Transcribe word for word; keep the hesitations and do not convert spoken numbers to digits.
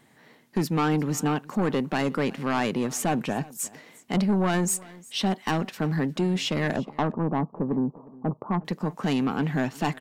whose mind was not courted by a great variety of subjects, and who was shut out from her due share of outward activity and practical claim on her affection.